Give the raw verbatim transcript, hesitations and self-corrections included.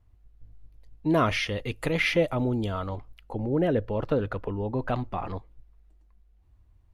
Nasce e cresce a Mugnano, comune alle porte del capoluogo campano.